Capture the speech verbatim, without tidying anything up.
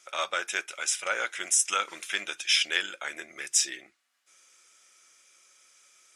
arbeitet als freier Künstler und findet schnell einen Mäzen.